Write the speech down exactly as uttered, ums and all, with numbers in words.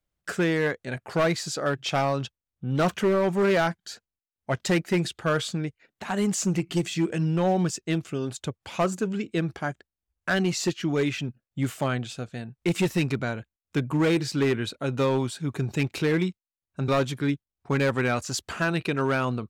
clear in a crisis or a challenge not to overreact or take things personally, that instantly gives you enormous influence to positively impact any situation you find yourself in. If you think about it, the greatest leaders are those who can think clearly and logically when everyone else is panicking around them